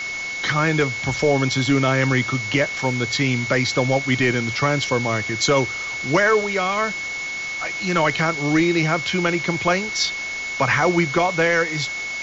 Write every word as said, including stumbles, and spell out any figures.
kind of performances Unai Emery could get from the team based on what we did in the transfer market. So where we are, I, you know, I can't really have too many complaints, but how we've got there is